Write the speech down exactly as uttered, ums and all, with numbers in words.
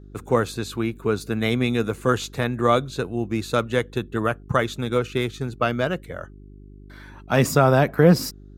Of course, this week was the naming of the first ten drugs that will be subject to direct price negotiations by Medicare. I saw that, Chris.